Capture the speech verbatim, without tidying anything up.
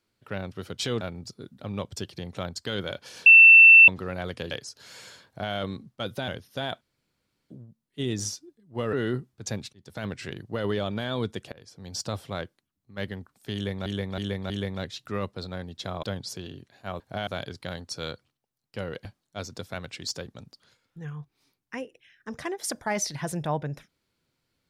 background with her children, and I'm not particularly inclined to go there. Longer an allegation case. Um, but that, that is, were potentially defamatory. Where we are now with the case, I mean, stuff like Meghan feeling, feeling, feeling, feeling like she grew up as an only child, I don't see how uh, that is going to go as a defamatory statement. No. I, I'm kind of surprised it hasn't all been th-